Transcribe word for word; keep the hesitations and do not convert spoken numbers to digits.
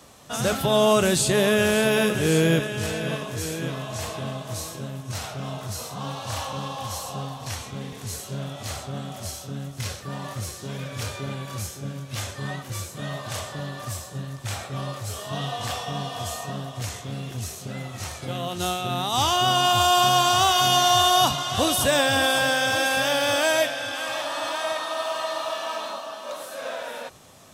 سفارش